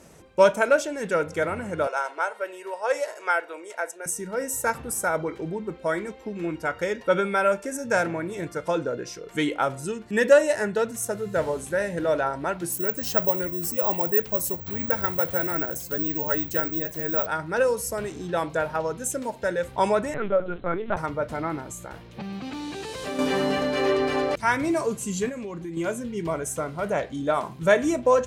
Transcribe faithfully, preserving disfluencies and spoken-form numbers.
با تلاش نجاتگران هلال احمر و نیروهای مردمی از مسیرهای سخت و صعب العبور به پایین کوه منتقل و به مراکز درمانی انتقال داده شد. وی افزود ندای امداد صد و دوازده هلال احمر به صورت شبانه روزی آماده پاسخگویی به هموطنان است و نیروهای جمعیت هلال احمر استان ایلام در حوادث مختلف آماده امدادرسانی به هموطنان هستند. تامین اکسیژن مورد نیاز بیمارستان‌ها در ایلام. ولی باج